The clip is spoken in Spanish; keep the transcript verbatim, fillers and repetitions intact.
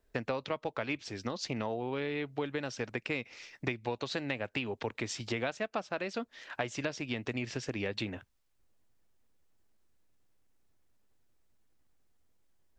Tenta otro apocalipsis, ¿no? Si no eh, vuelven a ser de que de votos en negativo, porque si llegase a pasar eso, ahí sí la siguiente en irse sería Gina.